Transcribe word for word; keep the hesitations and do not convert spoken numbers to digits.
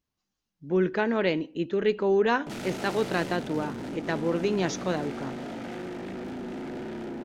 Vulcanoren iturriko ura ez dago tratatua eta burdin asko dauka.